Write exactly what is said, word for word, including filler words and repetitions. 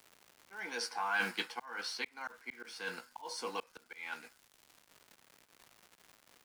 During this time, guitarist Signar Peterson also left the band.